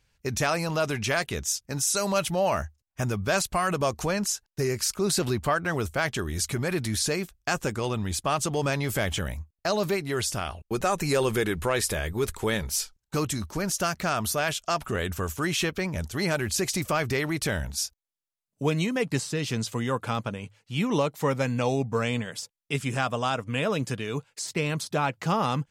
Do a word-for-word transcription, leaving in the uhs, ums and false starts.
Italian leather jackets, and so much more. And the best part about Quince, they exclusively partner with factories committed to safe, ethical, and responsible manufacturing. Elevate your style without the elevated price tag with Quince. Go to quince.com slash upgrade for free shipping and three sixty-five day returns. When you make decisions for your company, you look for the no-brainers. If you have a lot of mailing to do, Stamps dot com